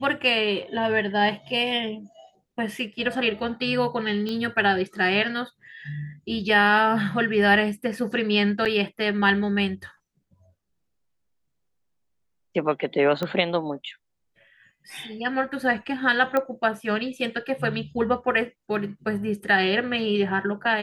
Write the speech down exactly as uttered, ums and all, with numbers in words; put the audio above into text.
porque la verdad es que, pues sí quiero salir contigo, con el niño para distraernos y ya olvidar este sufrimiento y este mal momento. Sí, porque te iba sufriendo mucho. Sí, amor, tú sabes que ajá, la preocupación y siento que fue mi culpa por, es- por pues distraerme y dejarlo caer.